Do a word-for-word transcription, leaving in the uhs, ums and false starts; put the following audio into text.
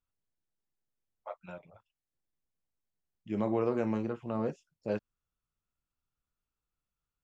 Matarla. Yo me acuerdo que en Minecraft una vez, ¿sabes?